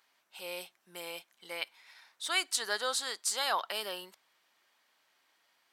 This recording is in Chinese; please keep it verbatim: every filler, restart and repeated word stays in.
黑、没、嘞，所以指的就是只要有 a 的音，